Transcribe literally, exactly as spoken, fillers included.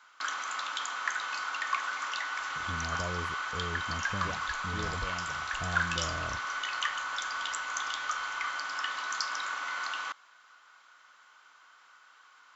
You know, that was, it was my thing. Yeah, you, you were the band guy. And, uh,